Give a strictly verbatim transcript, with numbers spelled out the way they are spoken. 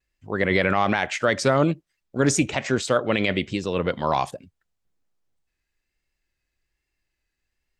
We're going to get an on-match strike zone. We're going to see catchers start winning M V Ps a little bit more often.